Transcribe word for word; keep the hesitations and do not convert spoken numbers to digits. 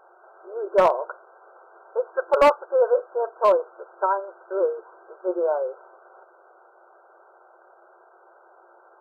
New Dog. It's the philosophy of It's Your Choice that shines through the videos.